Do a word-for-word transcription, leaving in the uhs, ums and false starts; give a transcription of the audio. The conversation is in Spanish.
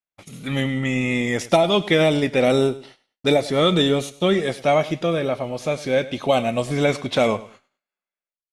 Mi, mi estado queda literal de la ciudad donde yo estoy, está bajito de la famosa ciudad de Tijuana. No sé si la has escuchado.